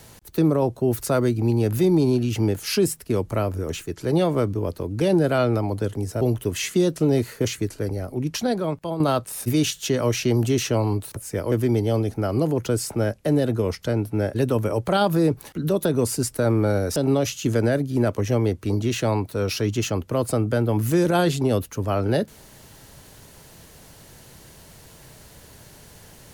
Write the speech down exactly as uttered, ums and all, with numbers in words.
W tym roku w całej gminie wymieniliśmy wszystkie oprawy oświetleniowe. Była to generalna modernizacja punktów świetlnych, oświetlenia ulicznego. Ponad dwieście osiemdziesiąt wymienionych na nowoczesne, energooszczędne ledowe oprawy. Do tego system oszczędności w energii na poziomie pięćdziesiąt do sześćdziesięciu procent będą wyraźnie odczuwalne.